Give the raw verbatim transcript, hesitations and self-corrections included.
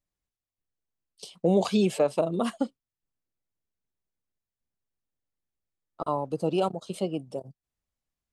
ومخيفة، فاهمة؟ اه، بطريقة مخيفة جدا.